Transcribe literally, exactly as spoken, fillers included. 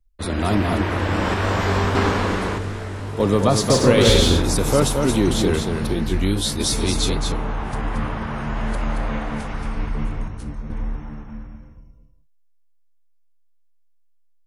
nine hundred. Volvo Bus Corporation is the first producer to introduce this feature.